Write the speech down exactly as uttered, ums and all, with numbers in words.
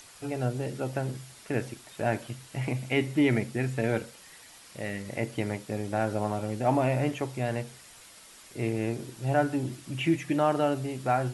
Genelde zaten klasiktir. Erkek etli yemekleri severim. Eee, et yemekleri de her zaman aramıydı ama en çok yani eee herhalde iki üç gün art arda değil,